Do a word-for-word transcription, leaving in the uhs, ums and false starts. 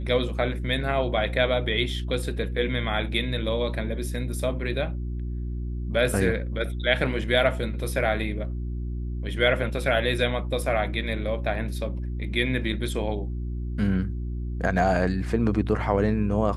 اتجوز وخلف منها، وبعد كده بقى بيعيش قصة الفيلم مع الجن اللي هو كان لابس هند صبري ده. بس ايوه. بس في الآخر مش بيعرف ينتصر عليه بقى، مش بيعرف ينتصر عليه زي ما انتصر على الجن اللي هو بتاع هند صبري، الجن بيلبسه هو. امم يعني الفيلم بيدور حوالين ان هو